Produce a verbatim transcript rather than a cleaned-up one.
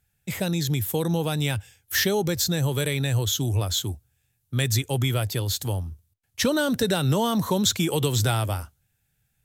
Mechanizmy formovania všeobecného verejného súhlasu medzi obyvateľstvom. Čo nám teda Noam Chomsky odovzdáva?